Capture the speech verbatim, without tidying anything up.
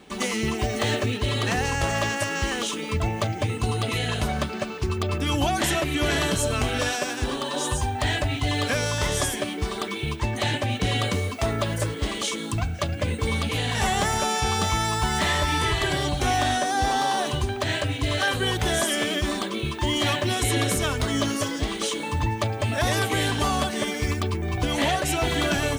Every day, every day, the works of your hands are blessed. Every day, testimony. Every day, congratulations. You go hear. Every day, every day, your blessings are new. Every morning, the works of your hands.